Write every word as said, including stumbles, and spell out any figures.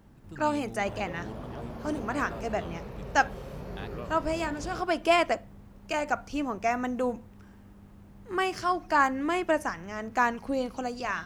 เราเห็นใจแกนะเขาถึงมาถามแกแบบเนี้ยแต่เราพยายามจะช่วยเข้าไปแก้แต่แกกับทีมของแกมันดูไม่เข้ากันไม่ประสานงานการคุยกันคนละอย่าง